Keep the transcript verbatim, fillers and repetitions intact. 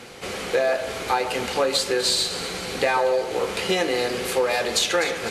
that I can place this dowel or pin in for added strength.